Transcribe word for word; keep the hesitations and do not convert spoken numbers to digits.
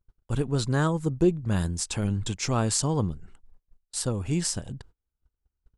But it was now the big man's turn to try Solomon. So he said,